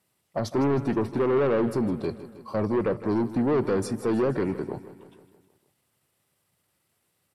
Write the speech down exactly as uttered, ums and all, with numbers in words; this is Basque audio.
Astelehenetik ostiralera erabiltzen dute, jarduera produktibo eta hezitzaileak egiteko.